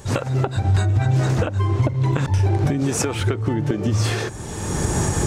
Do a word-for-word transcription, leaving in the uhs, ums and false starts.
Ты несешь какую-то дичь.